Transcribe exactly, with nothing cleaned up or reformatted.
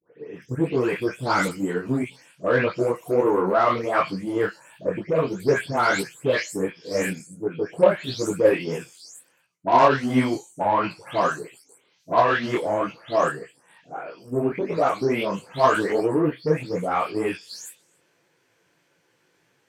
particularly at this time of year. We are in the fourth quarter, we're rounding out the year. It becomes a good time to check this, and the, the question for the day is, are you on target? Are you on target? Uh, when we think about being on target, what we're really thinking about is